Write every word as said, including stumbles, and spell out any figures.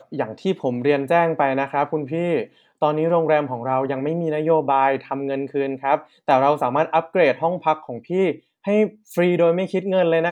อย่างที่ผมเรียนแจ้งไปนะครับคุณพี่ตอนนี้โรงแรมของเรายังไม่มีนโยบายทำเงินคืนครับแต่เราสามารถอัปเกรดห้องพักของพี่ให้ฟรีโดยไม่คิดเงินเลยนะ